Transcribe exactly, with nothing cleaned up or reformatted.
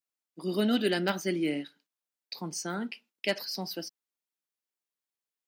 Rue Renaud de la Marzelière, trente-cinq, quatre cent soixante.